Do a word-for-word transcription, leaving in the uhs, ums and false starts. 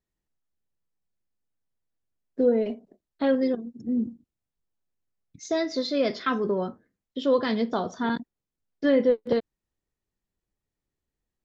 对，还有那种，嗯，现在其实也差不多，就是我感觉早餐。对对对。